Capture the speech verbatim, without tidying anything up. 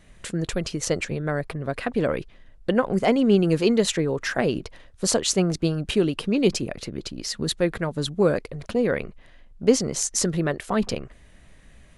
from the twentieth century American vocabulary, but not with any meaning of industry or trade, for such things being purely community activities were spoken of as work and clearing. Business simply meant fighting.